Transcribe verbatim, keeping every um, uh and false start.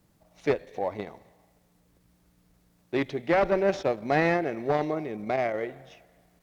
fit for him. The togetherness of man and woman in marriage